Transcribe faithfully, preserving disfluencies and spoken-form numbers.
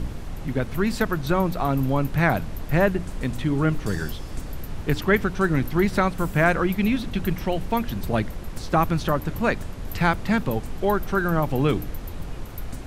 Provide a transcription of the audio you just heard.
You've got three separate zones on one pad, head and two rim triggers. It's great for triggering three sounds per pad, or you can use it to control functions like stop and start the click, tap tempo, or triggering off a loop.